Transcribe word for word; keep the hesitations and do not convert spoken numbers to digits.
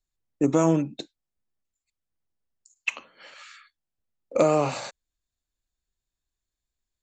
ريباوند. آه